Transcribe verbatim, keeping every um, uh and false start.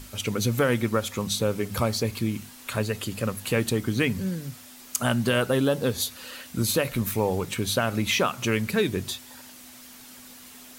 restaurant. It's a very good restaurant serving kaiseki, kaiseki kind of Kyoto cuisine. Mm. And uh, they lent us the second floor, which was sadly shut during COVID.